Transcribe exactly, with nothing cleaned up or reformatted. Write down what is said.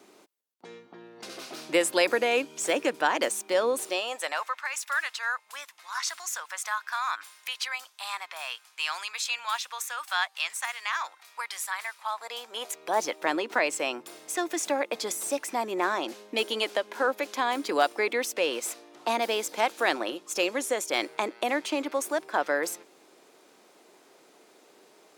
This Labor Day, say goodbye to spills, stains, and overpriced furniture with washable sofas dot com. Featuring Anabay, the only machine washable sofa inside and out, where designer quality meets budget-friendly pricing. Sofas start at just six ninety-nine, making it the perfect time to upgrade your space. Anabay's pet-friendly, stain-resistant, and interchangeable slip covers